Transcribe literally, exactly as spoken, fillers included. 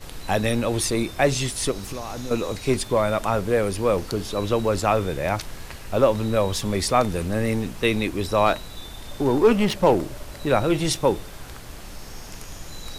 And then obviously, as you sort of like, I knew a lot of kids growing up over there as well, because I was always over there. A lot of them knew I was from East London, and then, then it was like, well, who do you support? You know, who do you support?